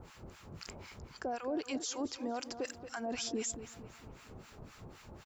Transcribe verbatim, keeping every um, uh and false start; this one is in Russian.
король и шут мертвый анархист